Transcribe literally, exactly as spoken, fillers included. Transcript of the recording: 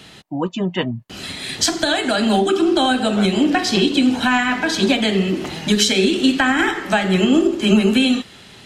của chương trình. Sắp tới đội ngũ của chúng tôi gồm những bác sĩ chuyên khoa, bác sĩ gia đình, dược sĩ, y tá và những thiện nguyện viên